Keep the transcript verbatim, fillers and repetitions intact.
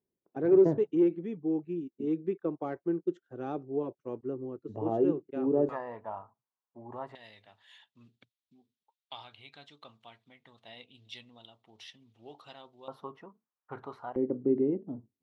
और अगर उसमें एक भी बोगी, एक भी कंपार्टमेंट कुछ खराब हुआ, प्रॉब्लम हुआ तो सोच रहे भाई हो क्या पूरा होगा? जाएगा, पूरा जाएगा। उम, उम, आगे का जो कंपार्टमेंट होता है इंजन वाला पोर्शन वो खराब हुआ सोचो, फिर तो सारे डब्बे गए ना।